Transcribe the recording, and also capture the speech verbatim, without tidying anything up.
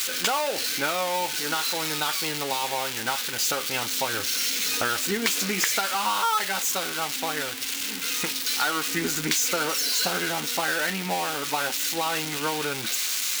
No! No, you're not going to knock me in the lava, and you're not going to start me on fire. I refuse to be start- Ah, I got started on fire. I refuse to be start started on fire anymore by a flying rodent.